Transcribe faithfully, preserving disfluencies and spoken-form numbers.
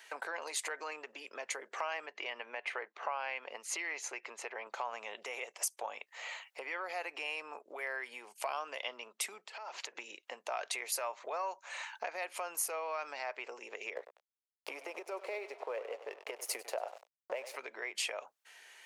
I'm currently struggling to beat Metroid Prime at the end of Metroid Prime and seriously considering calling it a day at this point. Have you ever had a game where you found the ending too tough to beat and thought to yourself, well, I've had fun, so I'm happy to leave it here? Do you think it's okay to quit if it gets too tough? Thanks for the great show.